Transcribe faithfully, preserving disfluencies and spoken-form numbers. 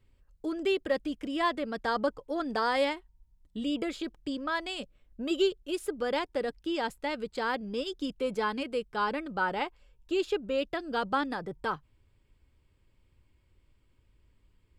उं'दी प्रतिक्रिया दे मताबक होंदा आया ऐ, लीडरशिप टीमा ने मिगी इस ब'रै तरक्की आस्तै विचार नेईं कीते जाने दे कारण बारै किश बेढंगा ब्हान्ना दित्ता।